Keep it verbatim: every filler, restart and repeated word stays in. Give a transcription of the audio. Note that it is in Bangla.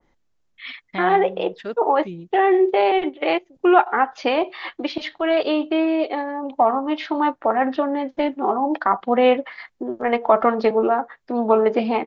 হ্যাঁ, আর একটু সত্যি। ওয়েস্টার্ন যে ড্রেস গুলো আছে, বিশেষ করে এই যে আহ, গরমের সময় পরার জন্য যে নরম কাপড়ের, উম, মানে কটন যেগুলা, তুমি বললে যে হ্যাঁ